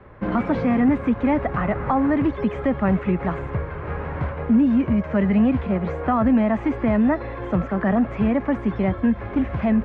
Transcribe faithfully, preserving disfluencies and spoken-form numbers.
Passasjerenes sikkerhet er det aller viktigste på en flyplass. Nye utfordringer krever stadig mer av systemene som skal garantere for sikkerheten til fem